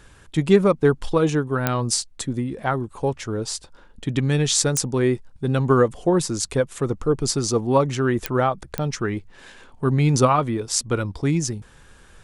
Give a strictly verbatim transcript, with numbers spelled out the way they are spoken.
to give up their pleasure grounds to the agriculturist, to diminish sensibly the number of horses kept for the purposes of luxury throughout the country, were means obvious but unpleasing.